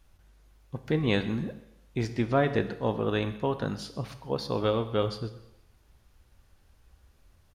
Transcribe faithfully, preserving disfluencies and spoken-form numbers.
Opinion is divided over the importance of crossover versus